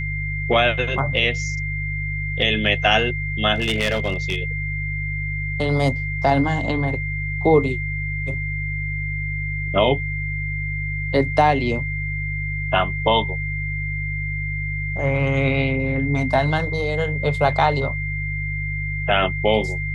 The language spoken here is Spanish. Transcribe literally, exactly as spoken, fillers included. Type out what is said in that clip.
¿Cuál es el metal más ligero conocido? El metal más, el mercurio, No, el talio. tampoco. Eh, el metal más ligero, el, el flacalio. Tampoco.